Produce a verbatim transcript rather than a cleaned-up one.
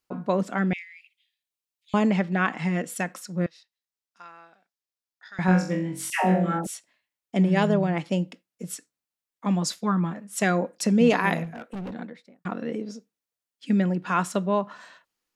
both are married. One have not had sex with uh, her husband in seven months, and the other one, I think it's almost four months. So to me, I don't even understand how that is humanly possible.